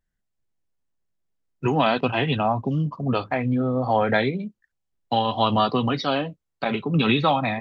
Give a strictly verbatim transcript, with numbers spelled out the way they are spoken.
Đúng rồi, tôi thấy thì nó cũng không được hay như hồi đấy, hồi, hồi mà tôi mới chơi ấy. Tại vì cũng nhiều lý do nè.